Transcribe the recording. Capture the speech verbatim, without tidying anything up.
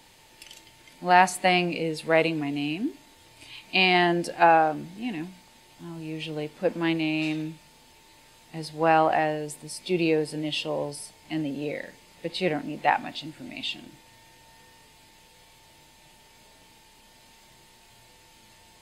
Last thing is writing my name. And, um, you know, I'll usually put my name as well as the studio's initials and the year. But you don't need that much information.